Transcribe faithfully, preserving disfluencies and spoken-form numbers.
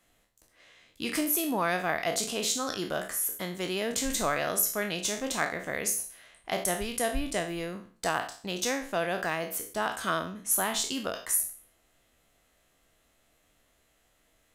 You can see more of our educational ebooks and video tutorials for nature photographers at w w w dot nature photo guides dot com slash ebooks.